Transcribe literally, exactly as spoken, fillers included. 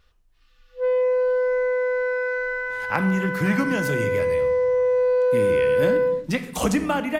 앞니를 긁으면서 얘기하네요. 예, 예. 이제 거짓말이라